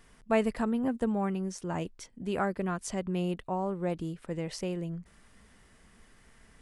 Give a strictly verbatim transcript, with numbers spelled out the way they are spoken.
By the coming of the morning's light, the Argonauts had made all ready for their sailing.